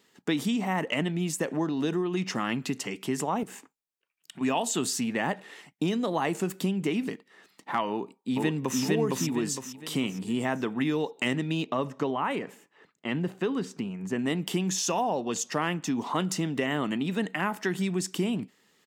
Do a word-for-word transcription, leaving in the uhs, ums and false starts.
but he had enemies that were literally trying to take his life. We also see that in the life of King David, how even before even he was before, king, he had the real enemy of Goliath and the Philistines, and then King Saul was trying to hunt him down, and even after he was king,